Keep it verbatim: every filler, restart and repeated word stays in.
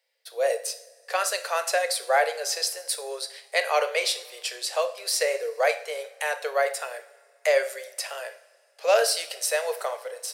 Sweat. Constant Contact's writing assistant tools and automation features help you say the right thing at the right time, every time. Plus, you can send with confidence.